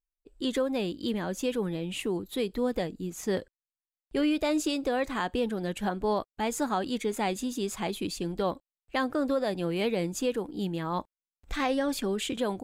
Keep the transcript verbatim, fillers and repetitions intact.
一周内疫苗接种人数最多的一次。由于担心德尔塔变种的传播，白思豪一直在积极采取行动，让更多的纽约人接种疫苗。他还要求市政